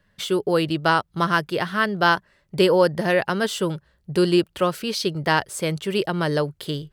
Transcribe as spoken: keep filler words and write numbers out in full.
ꯁꯨ ꯑꯣꯏꯔꯤꯕ ꯃꯍꯥꯛꯀꯤ ꯑꯍꯥꯟꯕ ꯗꯦꯑꯣꯙꯔ ꯑꯃꯁꯨꯡ ꯗꯨꯂꯤꯞ ꯇ꯭ꯔꯣꯐꯤꯁꯤꯡꯗ ꯁꯦꯟꯆꯨꯔꯤ ꯑꯃ ꯂꯧꯈꯤ꯫